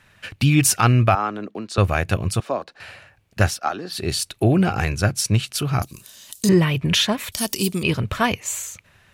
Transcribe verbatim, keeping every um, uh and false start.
Deals anbahnen und so weiter und so fort. Das alles ist ohne Einsatz nicht zu haben. Leidenschaft hat eben ihren Preis.